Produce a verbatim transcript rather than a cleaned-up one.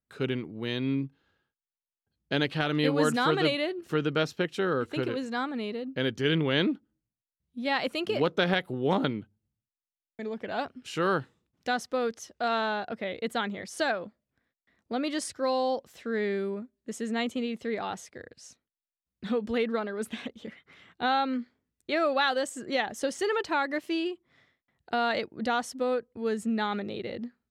couldn't win an Academy it Award was nominated. For, the, for the Best Picture? Or I think could it was nominated. And it didn't win? Yeah, I think it... What the heck won? Want me to look it up? Sure. Das Boot. Uh, okay, it's on here. So, let me just scroll through. This is nineteen eighty-three Oscars. Oh, Blade Runner was that year. Um, ew, wow, this is... Yeah, so cinematography, uh, it, Das Boot was nominated